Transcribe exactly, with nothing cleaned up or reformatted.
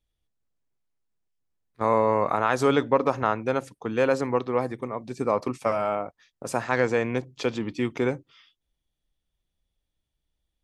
اه، انا عايز اقول لك برضه احنا عندنا في الكليه لازم برضه الواحد يكون ابديتد على طول. ف مثلا حاجه زي النت، شات جي بي تي وكده.